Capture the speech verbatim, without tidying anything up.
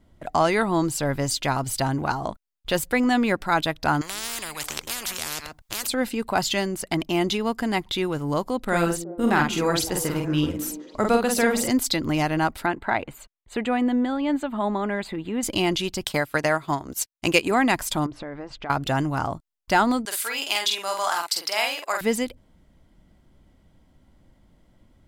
Get all your home service jobs done well. Just bring them your project online or with the Angie app, answer a few questions, and Angie will connect you with local pros who match your specific needs. Or book a service instantly at an upfront price. So join the millions of homeowners who use Angie to care for their homes and get your next home service job done well. Download the free Angie mobile app today or visit